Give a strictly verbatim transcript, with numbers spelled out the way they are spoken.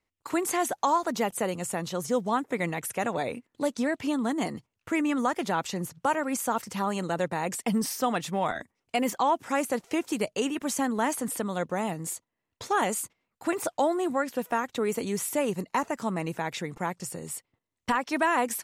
Quince has all the jet-setting essentials you'll want for your next getaway, like European linen, premium luggage options, buttery soft Italian leather bags, and so much more. And is all priced at fifty to eighty percent less than similar brands. Plus, Quince only works with factories that use safe and ethical manufacturing practices. Pack your bags